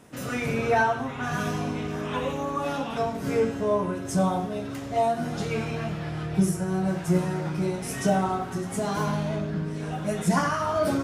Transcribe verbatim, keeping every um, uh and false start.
Free our mind, oh, don't feel for atomic energy, cause none of them can stop the time. And how